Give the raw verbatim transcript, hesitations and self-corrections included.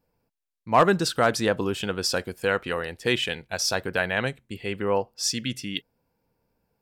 Marvin describes the evolution of his psychotherapy orientation as psychodynamic, behavioral, C B T.